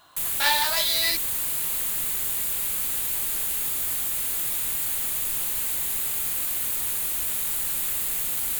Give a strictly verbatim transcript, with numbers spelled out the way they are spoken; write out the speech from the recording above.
แต่อะไรอีก